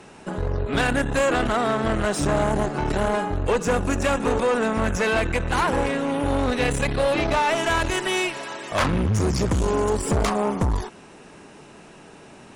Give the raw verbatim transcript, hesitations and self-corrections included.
मैंने तेरा नाम नशा रखा, वो जब जब बोले मुझे लगता है यूं जैसे कोई गाय रागिनी। हम तुझको